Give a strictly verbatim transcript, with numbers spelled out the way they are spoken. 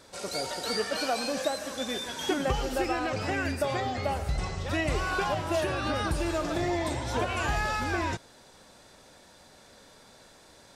Potrebbe facciamo salti così sulle davanti, donda, sì, così non